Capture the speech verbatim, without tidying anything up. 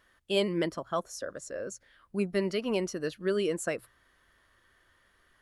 in mental health services. We've been digging into this really insightful